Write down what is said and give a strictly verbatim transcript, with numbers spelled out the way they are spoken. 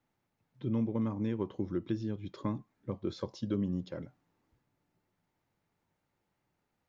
De nombreux Marnais retrouvent le plaisir du train lors de sorties dominicales.